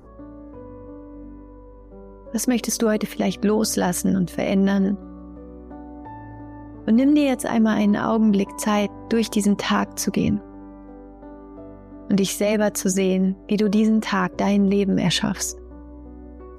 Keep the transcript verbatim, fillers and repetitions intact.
Was möchtest du heute vielleicht loslassen und verändern? Und nimm dir jetzt einmal einen Augenblick Zeit, durch diesen Tag zu gehen und dich selber zu sehen, wie du diesen Tag, dein Leben erschaffst.